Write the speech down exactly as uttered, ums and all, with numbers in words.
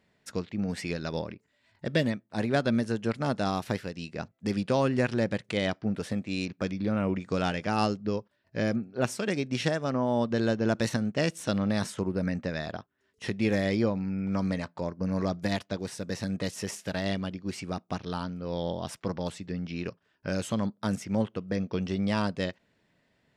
ascolti musica e lavori. Ebbene, arrivata a mezza giornata fai fatica, devi toglierle perché appunto senti il padiglione auricolare caldo. Eh, la storia che dicevano del, della pesantezza non è assolutamente vera. Cioè dire, io non me ne accorgo, non lo avverta questa pesantezza estrema di cui si va parlando a sproposito in giro. Eh, sono anzi molto ben congegnate,